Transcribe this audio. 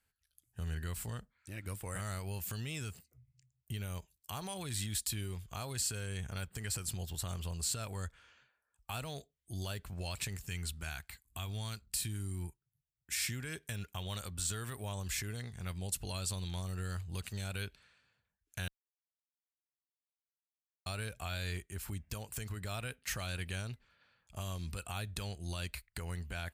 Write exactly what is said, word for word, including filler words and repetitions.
You want me to go for it? Yeah, go for it. All right. Well, for me, the, you know, I'm always used to, I always say, and I think I said this multiple times on the set, where I don't like watching things back. I want to shoot it and I want to observe it while I'm shooting and have multiple eyes on the monitor looking at it. And got it. I, if we don't think we got it, try it again. Um, but I don't like going back